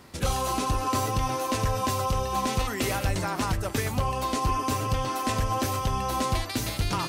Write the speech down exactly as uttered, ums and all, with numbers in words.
Don't realize I have to pay more. Ah,